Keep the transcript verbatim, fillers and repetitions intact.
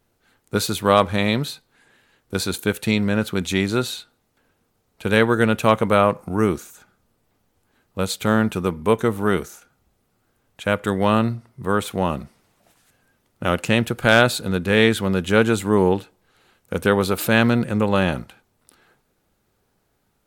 This is Rob Hames. This is fifteen minutes with Jesus. Today we're going to talk about Ruth. Let's turn to the book of Ruth, chapter one, verse one. Now it came to pass in the days when the judges ruled that there was a famine in the land.